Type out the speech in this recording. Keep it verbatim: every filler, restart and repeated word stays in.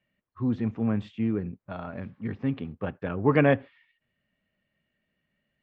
who's influenced you and uh, and your thinking. But uh, we're gonna